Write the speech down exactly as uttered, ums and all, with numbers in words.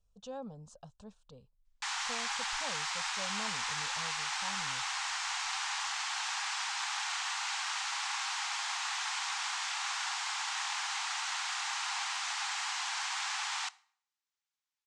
The Germans are thrifty, so I suppose they throw money in the elder family.